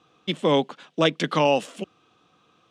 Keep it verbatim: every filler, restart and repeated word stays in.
folk like to call